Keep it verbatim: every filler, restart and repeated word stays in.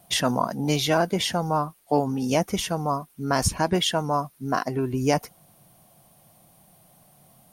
شما، نژاد شما، قومیت شما، مذهب شما، معلولیت